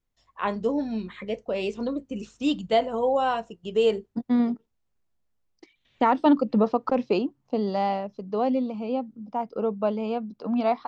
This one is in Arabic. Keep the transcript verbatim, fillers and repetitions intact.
عندهم حاجات كويسه، عندهم التلفريك ده اللي هو في الجبال. مم. انت عارفة انا كنت بفكر في ايه، في ال- في الدول اللي هي بتاعت اوروبا، اللي هي بتقومي رايحة